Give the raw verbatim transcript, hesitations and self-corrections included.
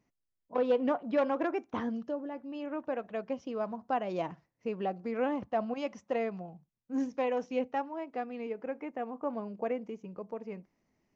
Oye, no, yo no creo que tanto Black Mirror, pero creo que sí vamos para allá. Sí, Black Mirror está muy extremo, pero sí estamos en camino. Yo creo que estamos como en un cuarenta y cinco por ciento